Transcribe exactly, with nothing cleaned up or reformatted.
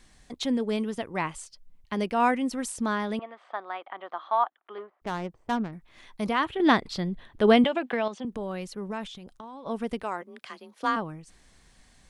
And the wind was at rest, and the gardens were smiling in the sunlight under the hot blue sky of summer. And after luncheon, the Wendover girls and boys were rushing all over the garden cutting flowers.